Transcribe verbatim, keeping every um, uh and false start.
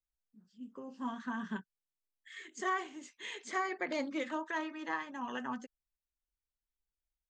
พี่กลัวค่ะใช่ใช่ประเด็นคือเข้าใกล้ไม่ได้น้องแล้วน้องจะ